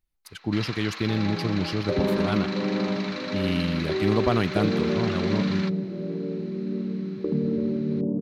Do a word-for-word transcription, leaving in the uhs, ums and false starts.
Es curioso que ellos tienen muchos museos de porcelana y aquí en Europa no hay tantos, ¿no? En algunos...